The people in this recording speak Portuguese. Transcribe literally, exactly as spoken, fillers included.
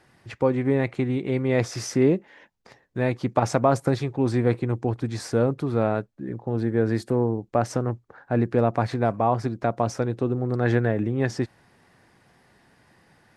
A gente pode ver naquele M S C, né, que passa bastante, inclusive aqui no Porto de Santos. A, inclusive, às vezes estou passando ali pela parte da balsa, ele está passando e todo mundo na janelinha.